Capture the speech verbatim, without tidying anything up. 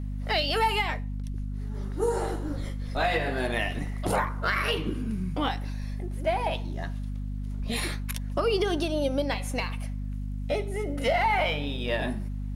Hey, get back here! Wait a minute. What? It's day. Yeah. What were you doing getting a midnight snack? It's a day.